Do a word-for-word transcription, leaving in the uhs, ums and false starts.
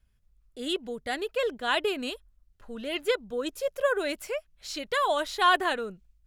এই বোটানিক্যাল গার্ডেনে ফুলের যে বৈচিত্র্য রয়েছে সেটা অসাধারণ!